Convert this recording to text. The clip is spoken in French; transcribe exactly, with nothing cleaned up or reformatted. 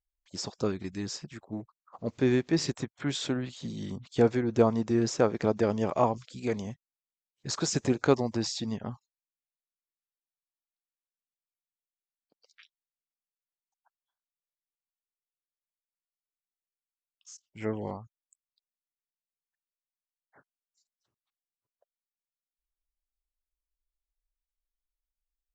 qui sortait avec les D L C du coup. En P V P, c'était plus celui qui, qui avait le dernier D L C avec la dernière arme qui gagnait. Est-ce que c'était le cas dans Destiny un? Je vois.